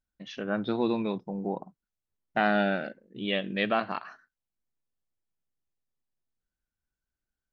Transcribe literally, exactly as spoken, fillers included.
是，但最后都没有通过，但也没办法。